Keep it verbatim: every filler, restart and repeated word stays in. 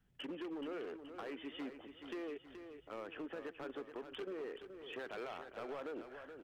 김정은을 아이씨씨 국제 어, 형사재판소 법정에 세워달라라고 하는